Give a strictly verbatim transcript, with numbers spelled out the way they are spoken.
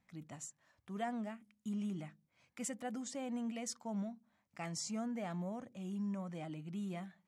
escritas, Turanga y Lila, que se traduce en inglés como Canción de amor e himno de alegría,